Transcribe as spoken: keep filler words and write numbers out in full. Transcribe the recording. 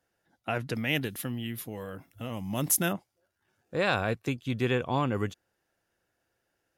I've demanded from you for, I don't know, months now? Yeah, I think you did it on original.